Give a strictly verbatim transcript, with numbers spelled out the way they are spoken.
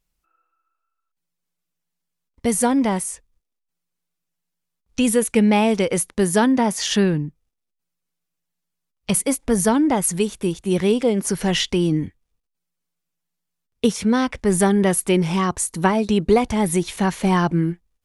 Besonders. Dieses Gemälde ist besonders schön. Es ist besonders wichtig, die Regeln zu verstehen. Ich mag besonders den Herbst, weil die Blätter sich verfärben.